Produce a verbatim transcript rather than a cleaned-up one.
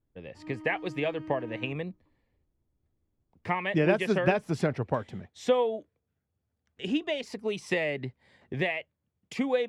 for this, because that was the other part of the Heyman comment. Yeah, that's the, that's the central part to me. So he basically said that two-way